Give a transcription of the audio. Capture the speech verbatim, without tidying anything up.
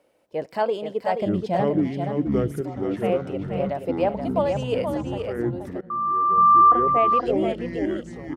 Kali ini kita akan bicara bicara kredit ya David ya. Mungkin boleh di kredit ini